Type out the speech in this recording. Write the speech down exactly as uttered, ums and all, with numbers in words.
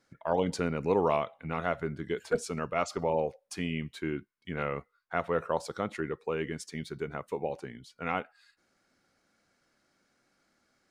Arlington and Little Rock and not having to get to send our basketball team to, you know, halfway across the country to play against teams that didn't have football teams. And I,